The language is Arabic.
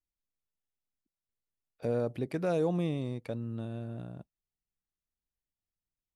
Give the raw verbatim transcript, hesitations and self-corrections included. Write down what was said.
آه، قبل كده يومي كان آه،